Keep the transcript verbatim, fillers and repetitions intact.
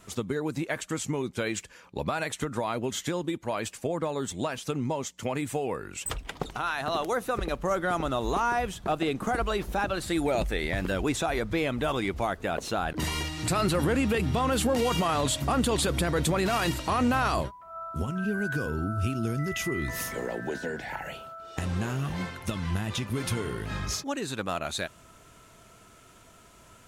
The beer with the extra smooth taste, Le Mans Extra Dry, will still be priced four dollars less than most twenty-fours. Hi, hello. We're filming a program on the lives of the incredibly fabulously wealthy, and uh, we saw your B M W parked outside. Tons of really big bonus reward miles until September twenty-ninth on Now. One year ago, he learned the truth. You're a wizard, Harry. And now, the magic returns. What is it about us?